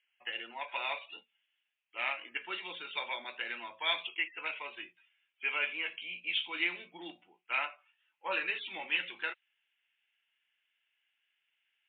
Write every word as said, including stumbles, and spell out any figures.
matéria numa pasta, tá? E depois de você salvar a matéria numa pasta, o que, que você vai fazer? Você vai vir aqui e escolher um grupo, tá? Olha, nesse momento eu quero